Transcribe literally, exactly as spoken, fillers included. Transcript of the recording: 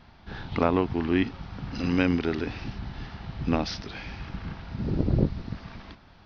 la locul lui în membrele noastre.